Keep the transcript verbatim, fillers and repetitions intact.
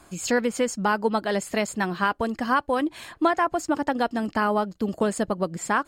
services bago mag alas tres ng hapon kahapon matapos makatanggap ng tawag tungkol sa pagbagsak